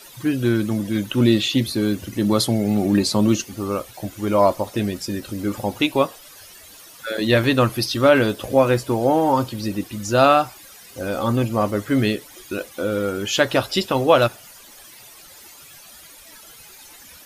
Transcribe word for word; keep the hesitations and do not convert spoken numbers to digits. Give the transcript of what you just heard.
plus de donc de tous les chips, euh, toutes les boissons ou les sandwichs qu'on pouvait, qu'on pouvait leur apporter, mais c'est des trucs de franc prix quoi. Il euh, y avait dans le festival euh, trois restaurants, un qui faisait des pizzas, euh, un autre je me rappelle plus, mais euh, chaque artiste en gros à la